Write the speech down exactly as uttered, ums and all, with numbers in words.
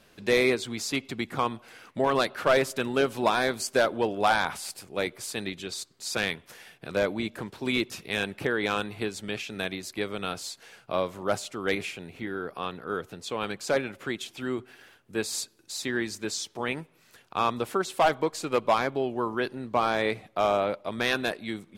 Today, as we seek to become more like Christ and live lives that will last, like Cindy just sang, and that we complete and carry on his mission that he's given us of restoration here on earth. And so I'm excited to preach through this series this spring. Um, the first five books of the Bible were written by uh, a man that you've